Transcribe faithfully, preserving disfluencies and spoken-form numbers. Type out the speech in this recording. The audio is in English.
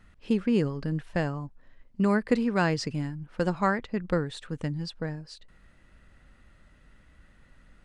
He reeled and fell, nor could he rise again, for the heart had burst within his breast.